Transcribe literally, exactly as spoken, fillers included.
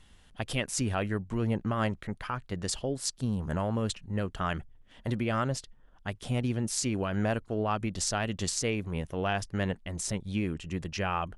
I can't see how your brilliant mind concocted this whole scheme in almost no time, and to be honest, I can't even see why Medical Lobby decided to save me at the last minute and sent you to do the job.